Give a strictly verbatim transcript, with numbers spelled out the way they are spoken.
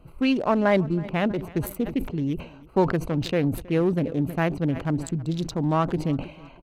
free online bootcamp. It's specifically focused on sharing skills and insights when it comes to digital marketing.